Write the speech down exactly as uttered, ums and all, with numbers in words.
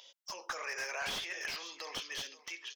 El carrer de Gràcia és un dels més antics